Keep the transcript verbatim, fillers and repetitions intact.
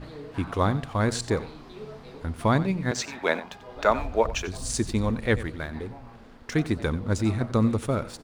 He climbed higher still, and finding as he went dumb watchers sitting on every landing, treated them as he had done the first.